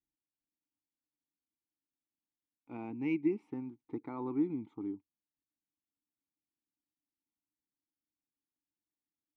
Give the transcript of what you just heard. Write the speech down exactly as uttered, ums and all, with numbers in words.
Eee, neydi? Seni tekrar alabilir miyim soruyu?